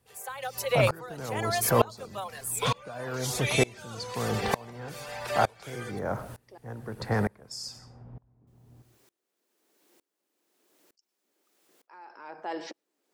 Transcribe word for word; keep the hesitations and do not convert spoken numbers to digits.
Sign up today for a generous welcome bonus. Dire implications for Antonia, Octavia, and Britannicus. A, a tal